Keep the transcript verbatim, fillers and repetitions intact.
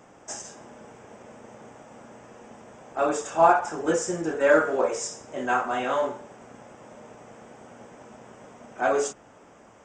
I was taught to listen to their voice and not my own. I was